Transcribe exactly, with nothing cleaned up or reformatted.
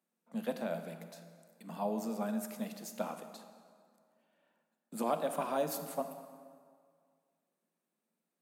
Retter erweckt im Hause seines Knechtes David. So hat er verheißen von